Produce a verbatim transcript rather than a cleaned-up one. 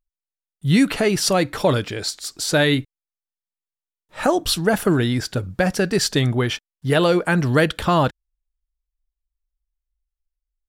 U K psychologists say, helps referees to better distinguish yellow and red card.